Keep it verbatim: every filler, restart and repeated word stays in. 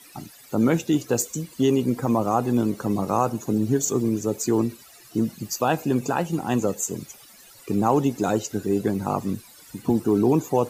an. Dann möchte ich, dass diejenigen Kameradinnen und Kameraden von den Hilfsorganisationen, die im Zweifel im gleichen Einsatz sind, genau die gleichen Regeln haben in puncto Lohnfort-